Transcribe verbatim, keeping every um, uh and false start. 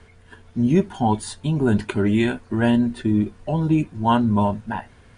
Newport's England career ran to only one more match.